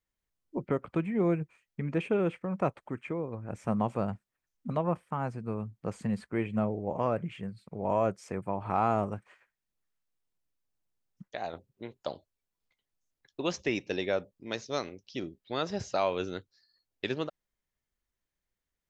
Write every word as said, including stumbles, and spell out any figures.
Pô, pior que eu tô de olho. E me deixa eu te perguntar, tu curtiu essa nova, a nova fase do, do Assassin's Creed, né? O Origins, o Odyssey, o Valhalla? Cara, então. Eu gostei, tá ligado? Mas, mano, aquilo, com as ressalvas, né? Eles mudaram